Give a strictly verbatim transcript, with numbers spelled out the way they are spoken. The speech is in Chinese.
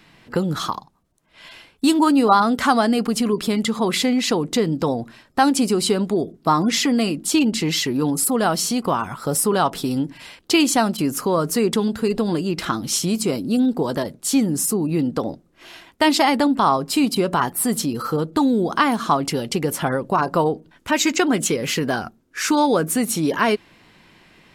更好。英国女王看完那部纪录片之后深受震动，当即就宣布王室内禁止使用塑料吸管和塑料瓶。这项举措最终推动了一场席卷英国的禁塑运动。但是爱登堡拒绝把自己和动物爱好者这个词儿挂钩，他是这么解释的，说我自己爱